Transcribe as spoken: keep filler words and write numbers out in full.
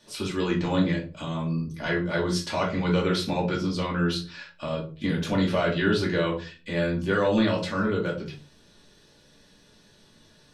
was really doing it. Um, I, I was talking with other small business owners, uh, you know, twenty-five years ago, and their only alternative at the